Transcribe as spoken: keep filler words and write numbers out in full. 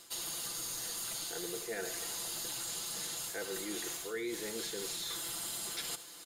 I'm a mechanic. Haven't used a brazing since